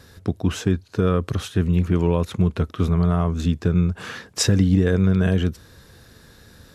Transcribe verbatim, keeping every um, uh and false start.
pokusit prostě v nich vyvolat smut, tak to znamená vzít ten celý den, ne, že